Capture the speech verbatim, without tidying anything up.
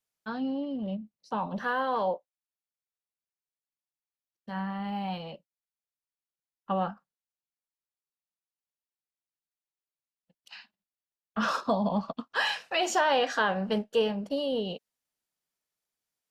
อืม สอง เท่า ใช่ เพราะว่า อ๋อ ไม่ใช่ค่ะ มันเป็นเกมที่